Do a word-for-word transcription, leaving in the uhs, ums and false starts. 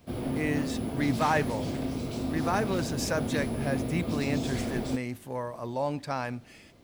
is revival. Revival is a subject that has deeply interested me for a long time.